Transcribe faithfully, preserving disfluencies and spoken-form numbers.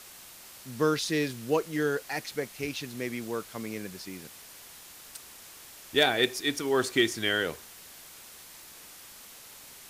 versus what your expectations maybe were coming into the season? Yeah, it's it's a worst case scenario.